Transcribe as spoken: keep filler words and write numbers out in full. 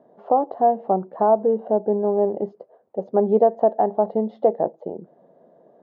Vorteil von Kabelverbindungen ist, dass man jederzeit einfach den Stecker ziehen